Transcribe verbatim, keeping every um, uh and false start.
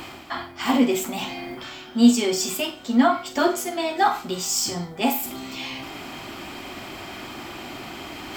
春ですね。二十四節気の一つ目の立春です。